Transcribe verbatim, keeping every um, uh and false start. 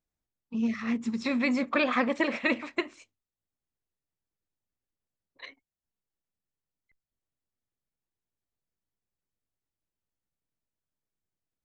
يا انت بتشوف فيديو كل الحاجات الغريبة دي؟